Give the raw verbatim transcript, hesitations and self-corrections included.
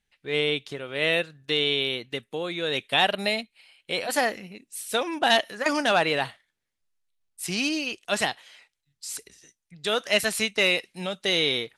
Eh, quiero ver de, de pollo, de carne. Eh, o sea, son va- es una variedad. Sí, o sea, s- s- yo esa sí te, no te